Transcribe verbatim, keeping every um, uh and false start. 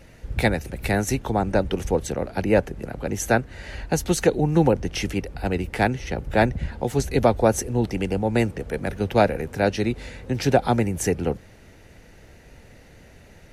Kenneth McKenzie, comandantul forțelor aliate din Afganistan, a spus că un număr de civili americani și afgani au fost evacuați în ultimele momente pe mergătoarea retragerii, în ciuda amenințărilor.